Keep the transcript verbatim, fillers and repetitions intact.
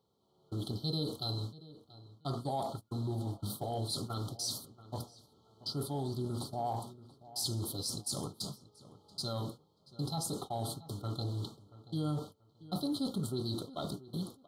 We can hit it, and a lot of removal revolves around this triple lunar claw, Sunfisk, and so on. So, fantastic call for the Burgundy here. I think it could really go by the way.